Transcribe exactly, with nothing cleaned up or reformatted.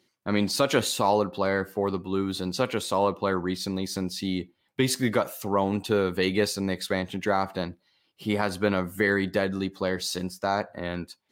I mean, such a solid player for the Blues and such a solid player recently since he basically got thrown to Vegas in the expansion draft. And he has been a very deadly player since that. And